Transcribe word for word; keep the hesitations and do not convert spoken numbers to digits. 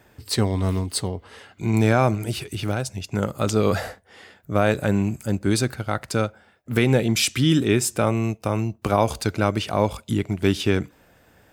und so. Ja, ich, ich weiß nicht, ne? Also, weil ein, ein böser Charakter, wenn er im Spiel ist, dann, dann braucht er, glaube ich, auch irgendwelche